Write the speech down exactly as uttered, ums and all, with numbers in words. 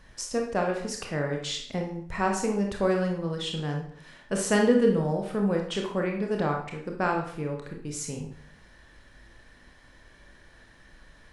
stepped out of his carriage, and, passing the toiling militiamen, ascended the knoll from which, according to the doctor, the battlefield could be seen.